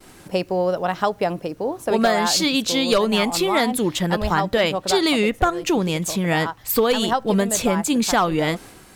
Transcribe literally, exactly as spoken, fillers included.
我们是一支由年轻人组成的团队，致力于帮助年轻人，所以我们前进校园。